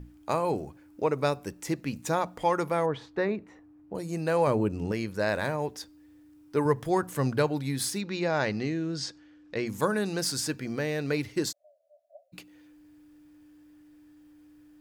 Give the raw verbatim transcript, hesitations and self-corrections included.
Oh, what about the tippy top part of our state? Well, you know I wouldn't leave that out. The report from W C B I News, a Vernon, Mississippi man made history